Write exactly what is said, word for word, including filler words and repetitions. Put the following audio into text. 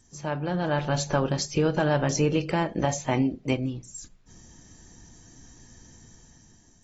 Sable de la restauració de la Basílica de Saint-Denis.